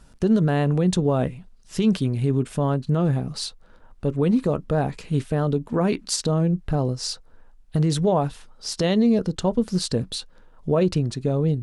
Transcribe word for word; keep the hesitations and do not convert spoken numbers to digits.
Then the man went away, thinking he would find no house. But when he got back, he found a great stone palace, and his wife standing at the top of the steps, waiting to go in.